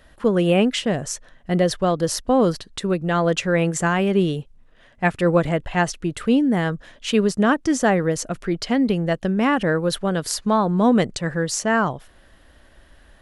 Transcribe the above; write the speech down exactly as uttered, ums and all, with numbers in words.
equally anxious and as well disposed to acknowledge her anxiety. After what had passed between them, she was not desirous of pretending that the matter was one of small moment to herself.